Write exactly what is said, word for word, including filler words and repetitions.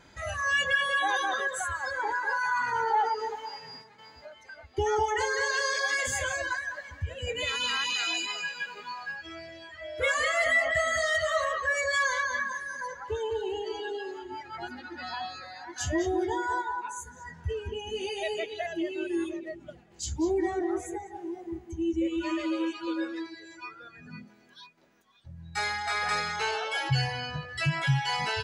छोड़ा साथी रे छोड़ा साथी रे